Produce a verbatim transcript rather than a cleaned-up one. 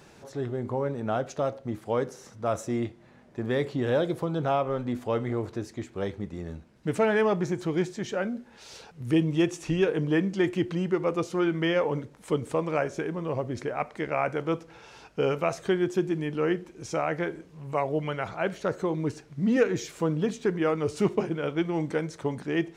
Herzlich willkommen in Albstadt. Mich freut es, dass Sie den Weg hierher gefunden haben und ich freue mich auf das Gespräch mit Ihnen. Wir fangen immer ein bisschen touristisch an. Wenn jetzt hier im Ländle geblieben werden soll mehr und von Fernreise immer noch ein bisschen abgeraten wird, was können Sie denn den Leuten sagen, warum man nach Albstadt kommen muss? Mir ist von letztem Jahr noch super in Erinnerung, ganz konkret,